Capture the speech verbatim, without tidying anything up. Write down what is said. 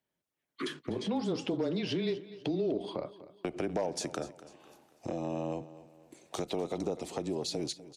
Вот нужно, чтобы они жили плохо. Прибалтика, которая когда-то входила в Советский